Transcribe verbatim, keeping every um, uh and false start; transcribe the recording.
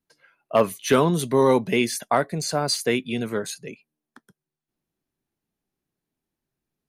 of Jonesboro-based Arkansas State University.